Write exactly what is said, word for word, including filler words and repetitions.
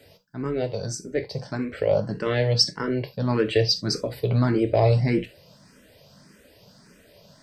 Among others, Victor Klemperer, the diarist and philologist, was offered money by H.